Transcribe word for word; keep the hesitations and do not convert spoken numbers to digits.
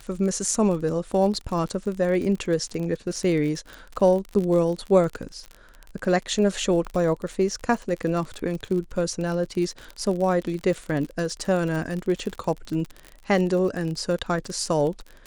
of Missus Somerville forms part of a very interesting little series called The World's Workers, a collection of short biographies Catholic enough to include personalities so widely different as Turner and Richard Cobden, Handel and Sir Titus Salt,